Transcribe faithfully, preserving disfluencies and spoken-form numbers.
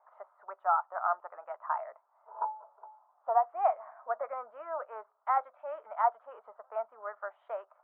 to switch off. Their arms are going to get tired. So that's it. What they're going to do is agitate, and agitate is just a fancy word for shake.